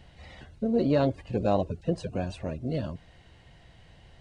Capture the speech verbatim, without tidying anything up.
We're a bit young to develop a pincer grasp right now.